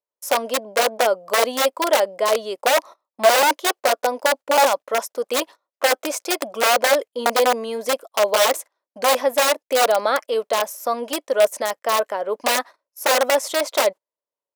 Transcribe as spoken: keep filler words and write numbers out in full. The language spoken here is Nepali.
सङ्गीतबद्ध गरिएको र गाइएको मन की पतंगको पुनः प्रस्तुति प्रतिष्ठित ग्लोबल इन्डियन म्युजिक अवार्ड्स दुई हजार तेह्रमा एउटा सङ्गीत रचनाकारका रूपमा सर्वश्रेष्ठ